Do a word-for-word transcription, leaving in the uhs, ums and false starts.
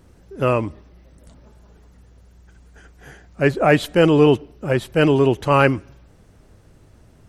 Um, I, I spent a little. I spent a little time